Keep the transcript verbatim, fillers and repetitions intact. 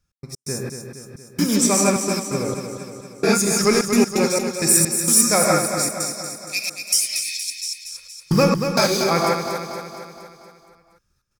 Bütün insanlar tanıyorlar. Siz böyle bir olacak, siz itaat edeceksiniz. Bunlar artık